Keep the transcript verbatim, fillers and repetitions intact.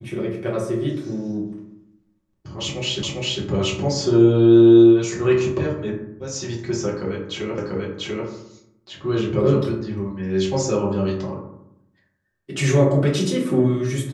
Tu le récupères assez vite ou... Franchement, je sais, franchement, je sais pas. Je pense euh, je le récupère, mais pas si vite que ça quand même, tu vois, quand même, tu vois. Du coup, ouais, j'ai perdu un Ok. peu de niveau, mais je pense que ça revient vite en vrai. Et tu joues en compétitif ou juste